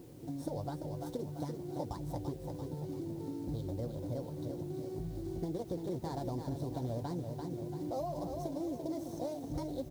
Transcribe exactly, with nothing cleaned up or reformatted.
Sova, skrika och bajsa till. Ville det vara tråkigt. Men det tycker inte alla de som slokar ner i vagnen. Åh, så liten och söt han är.